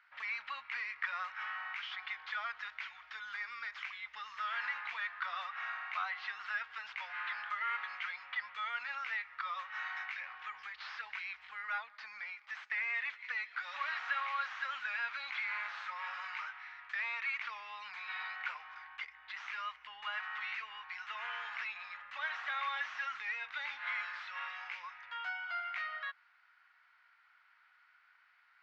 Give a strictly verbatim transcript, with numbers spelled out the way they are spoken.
We were bigger, pushing each other to the limits. We were learning quicker. By eleven, smoking herb and drinking burning liquor. Never rich, so we were out to make the steady figure. Once I was eleven years old, my daddy told me, don't get yourself a wife or you'll be lonely. Once I was eleven years old.